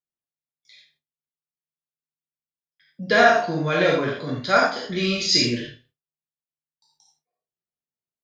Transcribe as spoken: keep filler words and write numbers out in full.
Dak huwa l-ewwel kuntatt li jsir.